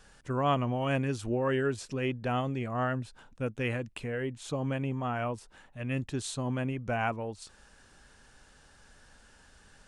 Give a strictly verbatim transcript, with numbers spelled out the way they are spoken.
Geronimo and his warriors laid down the arms that they had carried so many miles and into so many battles.